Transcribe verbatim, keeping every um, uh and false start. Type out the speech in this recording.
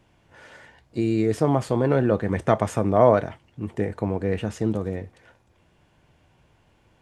Y eso más o menos es lo que me está pasando ahora. ¿Viste? Es como que ya siento que...